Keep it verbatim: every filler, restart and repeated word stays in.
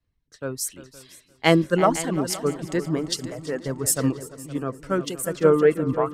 closely. And the last time we spoke, you did mention that uh, there were some, you know, projects that you're already embarking